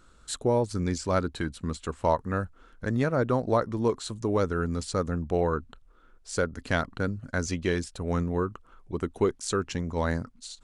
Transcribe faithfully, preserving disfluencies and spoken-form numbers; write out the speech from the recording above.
Squalls in these latitudes, Mister Faulkner, and yet I don't like the looks of the weather in the southern board," said the captain, as he gazed to windward with a quick searching glance.